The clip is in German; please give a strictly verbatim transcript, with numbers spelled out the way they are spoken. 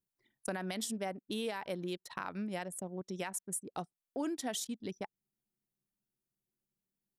sondern Menschen werden eher erlebt haben, ja, dass der rote Jaspis sie auf unterschiedliche